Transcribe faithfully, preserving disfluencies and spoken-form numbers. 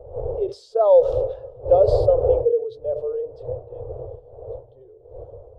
itself does something that it was never intended.